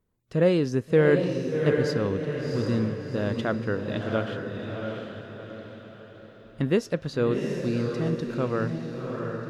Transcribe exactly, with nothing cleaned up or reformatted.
Today is the third episode within the chapter, the introduction. In this episode, we intend to cover